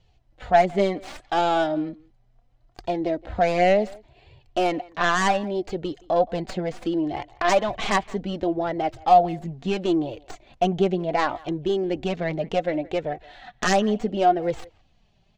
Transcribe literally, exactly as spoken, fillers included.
presence um, and their prayers. And I need to be open to receiving that. I don't have to be the one that's always giving it and giving it out and being the giver and the giver and the giver. I need to be on the